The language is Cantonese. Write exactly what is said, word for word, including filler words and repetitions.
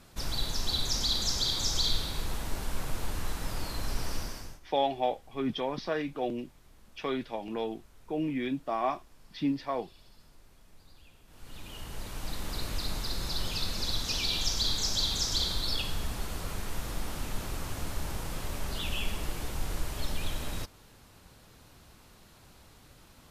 放學去咗西貢翠塘路公園打韆鞦。